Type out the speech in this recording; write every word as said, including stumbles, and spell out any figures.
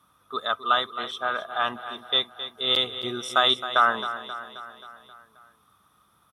to apply pressure and effect a hillside turn.